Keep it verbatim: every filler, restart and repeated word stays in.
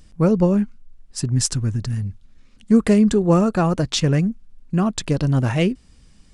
"Well, boy," said Mister Witherden, "you came to work out that shilling, not to get another hay."